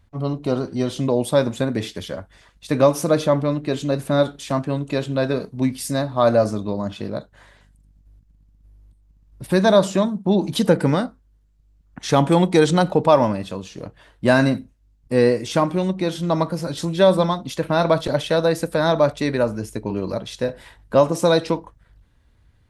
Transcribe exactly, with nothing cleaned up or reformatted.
şampiyonluk yarı- yarışında olsaydı bu sene Beşiktaş'a. İşte Galatasaray şampiyonluk yarışındaydı, Fener şampiyonluk yarışındaydı. Bu ikisine halihazırda olan şeyler. Federasyon bu iki takımı şampiyonluk yarışından koparmamaya çalışıyor. Yani e, şampiyonluk yarışında makas açılacağı zaman işte Fenerbahçe aşağıdaysa Fenerbahçe'ye biraz destek oluyorlar. İşte Galatasaray çok